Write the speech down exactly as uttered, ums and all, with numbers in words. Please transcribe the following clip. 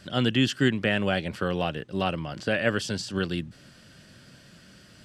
on the Deuce Gruden bandwagon for a lot of a lot of months, ever since really